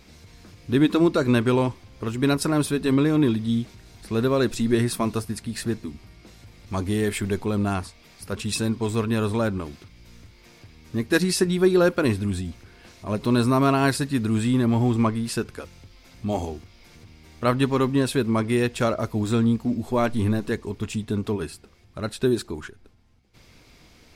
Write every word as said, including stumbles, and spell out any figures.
Kdyby tomu tak nebylo, proč by na celém světě miliony lidí sledovali příběhy z fantastických světů? Magie je všude kolem nás, stačí se jen pozorně rozhlédnout. Někteří se dívají lépe než druzí, ale to neznamená, že se ti druzí nemohou s magií setkat. Mohou. Pravděpodobně svět magie, čar a kouzelníků uchvátí hned, jak otočí tento list. Račte vyzkoušet.